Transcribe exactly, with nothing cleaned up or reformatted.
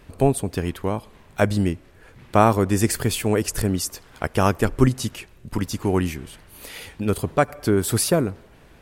pan de son territoire abîmé par des expressions extrémistes à caractère politique, politico-religieuse. Notre pacte social